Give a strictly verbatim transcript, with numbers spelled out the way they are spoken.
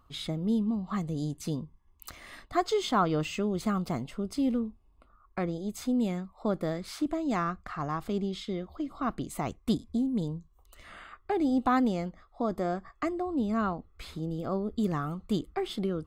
神秘梦幻的意境。它至少有十五项展出记录。二零一七年获得西班牙卡拉菲利士绘画比赛第一名，二零一八年获得安东尼奥·皮尼欧一郎第二十六